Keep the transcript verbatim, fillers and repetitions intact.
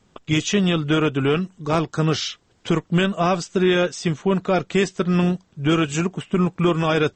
Geçen yıl döredilen Galkınış Türkmen Avstriya Simfonik Orkestrinin dörücülük üstünlüklerini ayrat